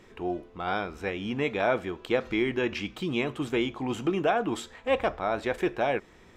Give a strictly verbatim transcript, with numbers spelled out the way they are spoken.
Mas é inegável que a perda de quinhentos veículos blindados é capaz de afetar